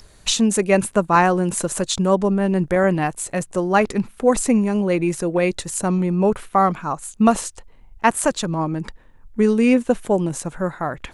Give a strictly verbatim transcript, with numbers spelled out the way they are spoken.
against the violence of such noblemen and baronets as delight in forcing young ladies away to some remote farmhouse must, at such a moment, relieve the fullness of her heart.